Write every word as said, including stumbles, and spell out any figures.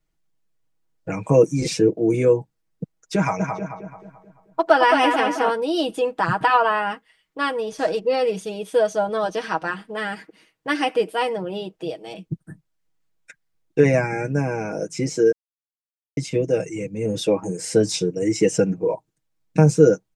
然后衣食无忧就好了。我本来还想说你已经达到啦，那你说一个月旅行一次的时候，那我就好吧，那那还得再努力一点呢。对呀，那其实追求的也没有说很奢侈的一些生活，但是